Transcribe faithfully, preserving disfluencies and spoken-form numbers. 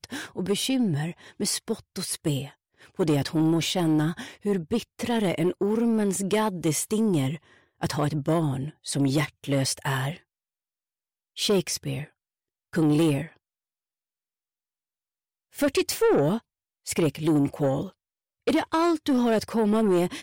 och bekymmer med spott och spe, på det att hon må känna hur bittrare än ormens gadde stinger att ha ett barn som hjärtlöst är. Shakespeare, Kung Lear. fyrtiotvå, skrek Lunqual. Är det allt du har att komma med